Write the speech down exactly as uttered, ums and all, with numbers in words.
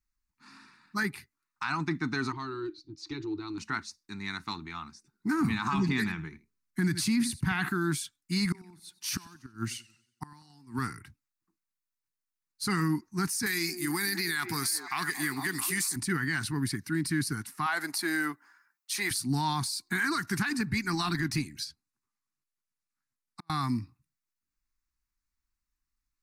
Like, I don't think that there's a harder schedule down the stretch in the N F L, to be honest. No. I mean, how can that be? And the Chiefs, Packers, Eagles, Chargers are all on the road. So let's say you win Indianapolis. I'll get, yeah, we'll give them Houston too, I guess. What do we say? Three and two. So that's five and two. Chiefs loss. And look, the Titans have beaten a lot of good teams. Um,